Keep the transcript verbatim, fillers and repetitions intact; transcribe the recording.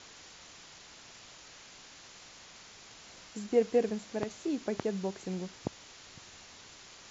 сбер первенство россии по кет боксингу